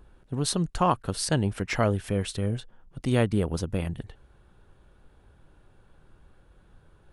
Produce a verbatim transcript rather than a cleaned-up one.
There was some talk of sending for Charlie Fairstairs, but the idea was abandoned.